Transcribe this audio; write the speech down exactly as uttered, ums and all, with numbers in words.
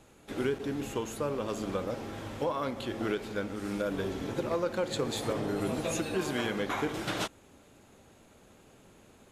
Ürettiğimiz soslarla hazırlanan, o anki üretilen ürünlerle ilgilidir. Alakart çalışılan bir üründür. Sürpriz bir yemektir.